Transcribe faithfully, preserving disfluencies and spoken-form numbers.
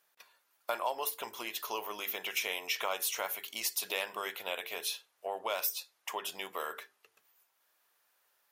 An almost complete cloverleaf interchange guides traffic east to Danbury, Connecticut, or west towards Newburgh.